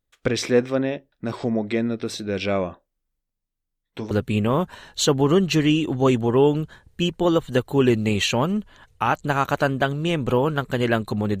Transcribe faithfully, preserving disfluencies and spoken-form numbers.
в преследване на хомогенната си държава. Filipino sa Burundjeri Woiburong People of the Kulin Nation at nakakatandang miyembro ng kanilang komunidad.